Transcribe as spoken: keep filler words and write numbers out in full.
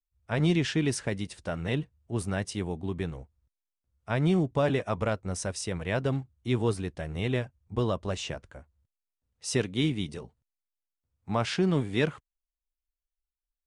Они решили сходить в тоннель, узнать его глубину. Они упали обратно совсем рядом, и возле тоннеля была площадка. Сергей видел машину вверх